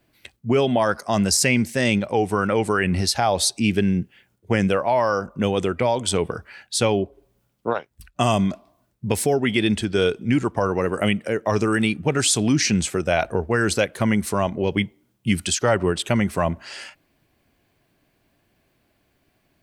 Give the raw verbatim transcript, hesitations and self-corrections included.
will mark on the same thing over and over in his house, even when there are no other dogs over. So, right. Um, before we get into the neuter part or whatever, I mean, are, are there any, what are solutions for that, or where is that coming from? Well, we, you've described where it's coming from.